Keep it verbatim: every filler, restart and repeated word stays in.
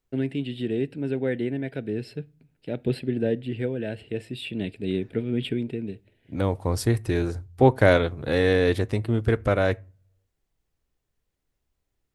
Eu não entendi direito, mas eu guardei na minha cabeça que é a possibilidade de reolhar, reassistir, né? Que daí provavelmente eu ia entender. Não, com certeza. Pô, cara, é, já tem que me preparar